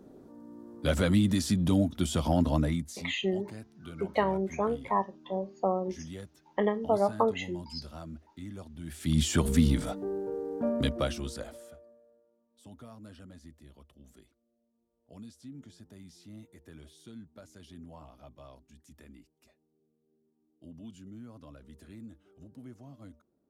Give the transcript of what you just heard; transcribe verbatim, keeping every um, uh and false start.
La famille décide donc de se rendre en Haïti en quête de leur Juliette, enceinte au moment du drame, et leurs deux filles survivent, mais pas Joseph. Son corps n'a jamais été retrouvé. On estime que cet Haïtien était le seul passager noir à bord du Titanic. Au bout du mur, dans la vitrine, vous pouvez voir un...